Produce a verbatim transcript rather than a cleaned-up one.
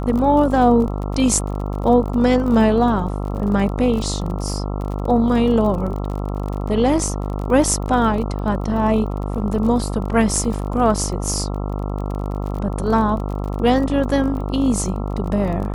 the more thou didst augment my love and my patience, O my Lord, the less respite had I from the most oppressive crosses. But love rendered them easy to bear.